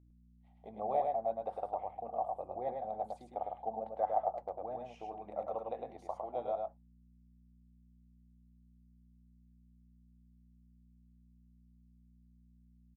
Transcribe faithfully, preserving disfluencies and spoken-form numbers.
إنه وين أنا الدخل راح يكون أفضل، وين أنا نفسيتي راح تكون مرتاحة أكثر، وين الشغل اللي أقرب لإلي، صح ولا لا؟